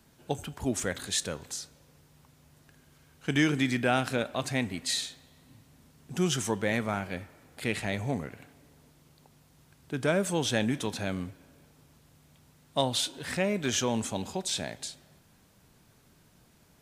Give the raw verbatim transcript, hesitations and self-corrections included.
op de proef werd gesteld. Gedurende die dagen at hij niets. Toen ze voorbij waren, kreeg hij honger. De duivel zei nu tot hem: als gij de Zoon van God zijt,